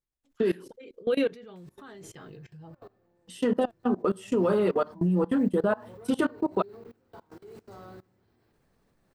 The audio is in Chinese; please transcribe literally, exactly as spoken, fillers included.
对，我有这种幻想，有时候是，但我是我也我同意，我就是觉得其实不管。